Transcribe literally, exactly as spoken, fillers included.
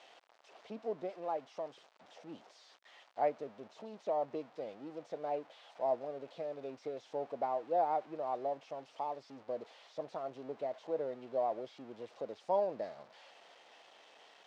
people didn't like Trump's tweets. Right, the, the tweets are a big thing. Even tonight, uh, one of the candidates here spoke about, yeah, I, you know, I love Trump's policies, but sometimes you look at Twitter and you go, I wish he would just put his phone down.